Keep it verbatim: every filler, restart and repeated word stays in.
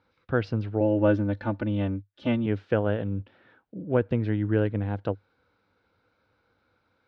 person's role was in the company, and can you fill it, and what things are you really going to have to